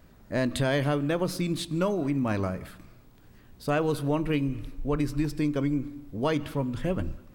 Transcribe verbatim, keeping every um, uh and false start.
And I have never seen snow in my life. So I was wondering, what is this thing coming white from heaven?